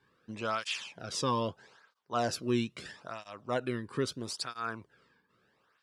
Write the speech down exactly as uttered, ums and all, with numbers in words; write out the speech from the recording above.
Josh, I saw last week, uh, right during Christmas time,